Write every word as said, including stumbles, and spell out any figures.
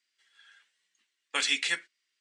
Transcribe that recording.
But he kept